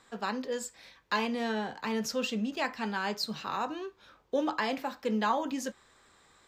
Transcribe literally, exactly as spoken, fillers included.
relevant ist, eine, einen Social-Media-Kanal zu haben, um einfach genau diese